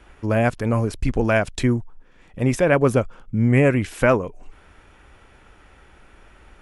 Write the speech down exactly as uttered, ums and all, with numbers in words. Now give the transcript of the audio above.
laughed, and all his people laughed too. And he said I was a merry fellow.